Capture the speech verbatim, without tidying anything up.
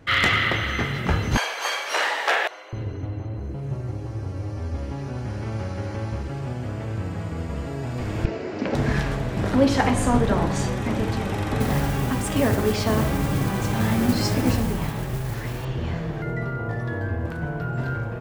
Alicia, I saw the dolls. I did too. I'm scared, Alicia. It's fine. We'll just figure something out.